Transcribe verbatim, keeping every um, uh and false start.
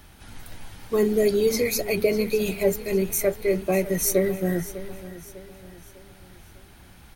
When the user's identity has been accepted by the server.